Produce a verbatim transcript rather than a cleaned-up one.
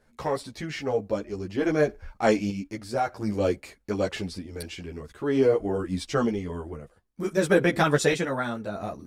constitutional but illegitimate, that is exactly like elections that you mentioned in North Korea or East Germany or whatever. There's been a big conversation around uh,